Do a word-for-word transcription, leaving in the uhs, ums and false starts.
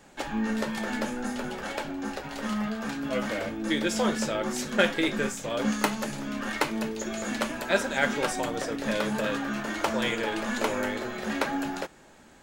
Okay. Dude, this song sucks. I hate this song. As an actual song, it's okay, but playing it is boring.